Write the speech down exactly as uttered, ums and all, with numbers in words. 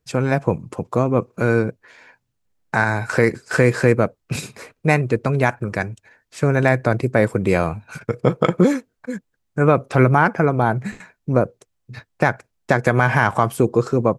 ช่วงแรกผมผมก็แบบเอออ่าเคยเคยเคยแบบแน่นจนต้องยัดเหมือนกันช่วงแรกๆตอนที่ไปคนเดียวแล้วแบบทรมานทรมานแบบจากจากจะมาหาความสุขก็คือแบบ